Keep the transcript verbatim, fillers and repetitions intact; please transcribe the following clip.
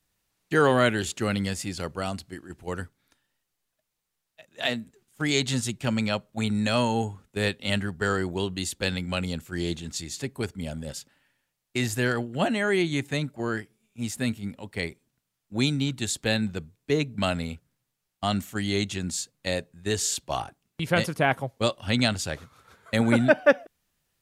Daryl Ryder's joining us. He's our Browns beat reporter. And free agency coming up. We know that Andrew Berry will be spending money in free agency. Stick with me on this. Is there one area you think where he's thinking, okay, we need to spend the big money on free agents at this spot? Defensive and, tackle. Well, hang on a second. And we